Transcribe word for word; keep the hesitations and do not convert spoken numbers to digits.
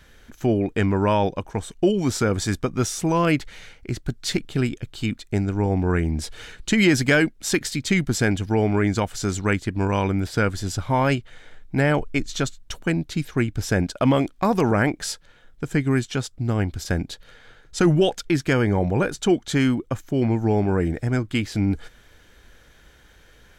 fall in morale across all the services, but the slide is particularly acute in the Royal Marines. Two years ago, sixty-two percent of Royal Marines officers rated morale in the service as high. Now it's just twenty-three percent. Among other ranks, the figure is just nine percent. So what is going on? Well, let's talk to a former Royal Marine, Emil Geeson.